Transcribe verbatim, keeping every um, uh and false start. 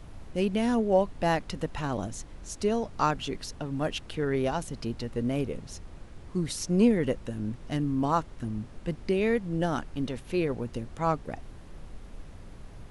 They now walked back to the palace, still objects of much curiosity to the natives, who sneered at them and mocked them, but dared not interfere with their progress.